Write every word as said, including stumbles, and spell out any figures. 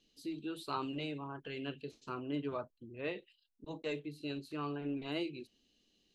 Efficiency जो सामने वहां ट्रेनर के सामने जो आती है, वो क्या एफिशिएंसी ऑनलाइन में आएगी?